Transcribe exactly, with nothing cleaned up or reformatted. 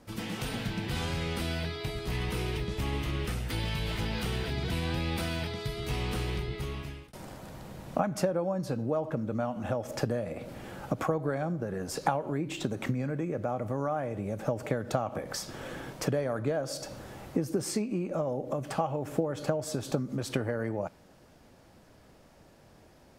I'm Ted Owens, and welcome to Mountain Health Today, a program that is outreach to the community about a variety of healthcare topics. Today our guest is the C E O of Tahoe Forest Health System, Mister Harry White.